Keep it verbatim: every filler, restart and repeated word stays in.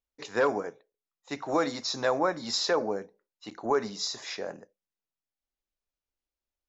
Nekk d awal, tikwal yettnawal yessawal, tikwal yessefcal.